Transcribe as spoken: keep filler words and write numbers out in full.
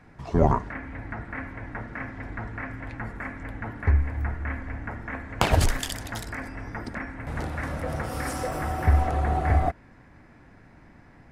corner.